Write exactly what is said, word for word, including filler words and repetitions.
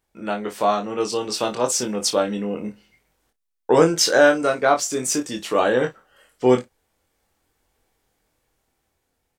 lang gefahren oder so und es waren trotzdem nur zwei Minuten. Und ähm, dann gab es den City Trial, wo